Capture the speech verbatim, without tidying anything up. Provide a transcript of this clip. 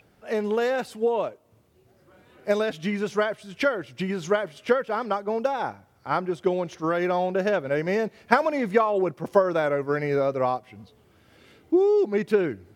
Unless what? Unless Jesus raptures the church. If Jesus raptures the church, I'm not going to die. I'm just going straight on to heaven. Amen? How many of y'all would prefer that over any of the other options? Woo, me too.